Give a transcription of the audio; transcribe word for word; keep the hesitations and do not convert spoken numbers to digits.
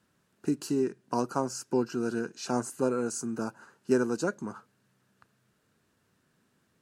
Peki Balkan sporcuları şanslılar arasında yer alacak mı?